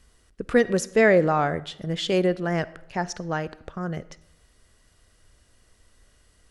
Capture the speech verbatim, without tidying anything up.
The print was very large, and a shaded lamp cast a light upon it.